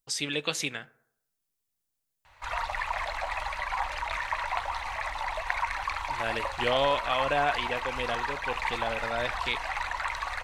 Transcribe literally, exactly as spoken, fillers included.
Posible cocina. Dale, yo ahora iré a comer algo porque la verdad es que